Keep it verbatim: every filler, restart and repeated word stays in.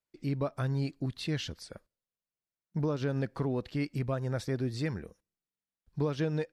ибо они утешатся. Блаженны кроткие, ибо они наследуют землю. Блаженны